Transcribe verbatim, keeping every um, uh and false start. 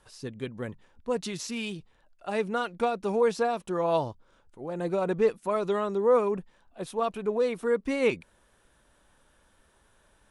said Gudbrand. "But you see, I have not got the horse after all, for when I got a bit farther on the road, I swapped it away for a pig."